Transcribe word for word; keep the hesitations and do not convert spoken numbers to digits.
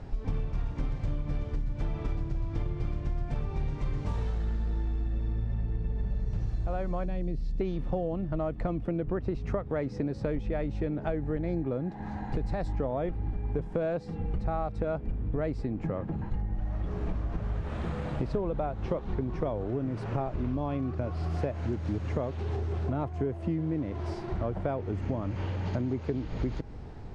Hello, my name is Steve Horn and I've come from the British Truck Racing Association over in England to test drive the first Tata racing truck. It's all about truck control and it's partly mind that's set with your truck, and after a few minutes I felt as one, and we can, we can